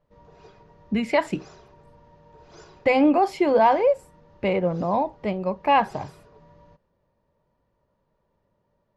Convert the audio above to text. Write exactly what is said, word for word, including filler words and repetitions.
Dice así, tengo ciudades, pero no tengo casas.